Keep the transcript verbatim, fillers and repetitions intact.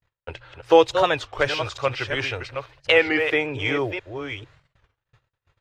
Thoughts, comments, questions, contributions, anything you